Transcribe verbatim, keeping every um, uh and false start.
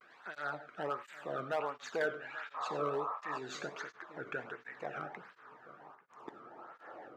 uh, out of uh, metal instead. So these are steps I've done to make that happen.